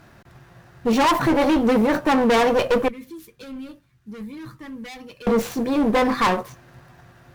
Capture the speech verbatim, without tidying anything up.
Jean-Frédéric de Wurtemberg était le fils aîné de Wurtemberg et de Sibylle d'Anhalt.